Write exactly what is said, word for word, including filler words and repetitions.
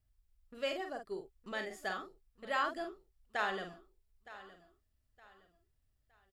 వెరవకు మనసా రాగం తాళం